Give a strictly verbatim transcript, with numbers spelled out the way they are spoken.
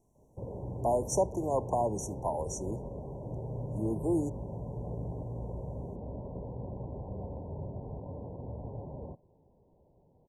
By accepting our privacy policy, you agree